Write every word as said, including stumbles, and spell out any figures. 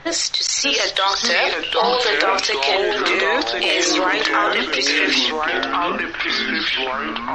To see a doctor, all the doctor can do is write out a prescription.